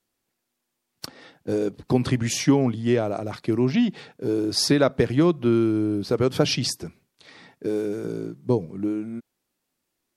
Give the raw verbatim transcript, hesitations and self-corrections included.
Euh, contribution liée à, à l'archéologie, euh, c'est la période, euh, c'est la période fasciste. Euh, bon, le,